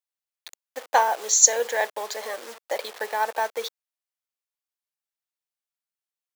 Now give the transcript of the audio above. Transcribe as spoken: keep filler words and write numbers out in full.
The thought was so dreadful to him that he forgot about the